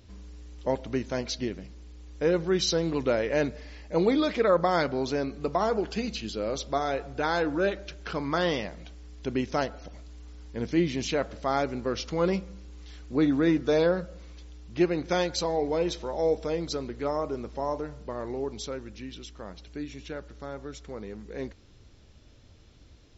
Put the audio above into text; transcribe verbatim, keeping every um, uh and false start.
ought to be thanksgiving. Every single day. And and we look at our Bibles, and the Bible teaches us by direct command to be thankful. In Ephesians chapter five and verse twenty, we read there, giving thanks always for all things unto God and the Father by our Lord and Savior Jesus Christ. Ephesians chapter five verse twenty. And